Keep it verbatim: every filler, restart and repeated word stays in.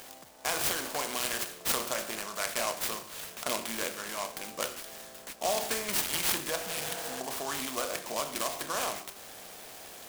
at a certain point, mine are so tight they never back out, so I don't do that very often. But all things you should definitely do before you let a quad get off the ground.